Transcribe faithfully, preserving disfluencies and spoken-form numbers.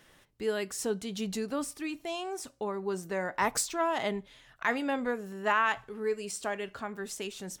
be like, so did you do those three things or was there extra? And I remember that really started conversations